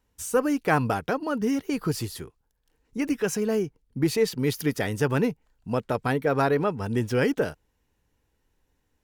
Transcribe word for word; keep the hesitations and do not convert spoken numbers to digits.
सबै कामबाट म धेरै खुसी छु। यदि कसैलाई विशेष मिस्त्री चाहिन्छ भने म तपाईँका बारेमा भनिदिन्छु है त।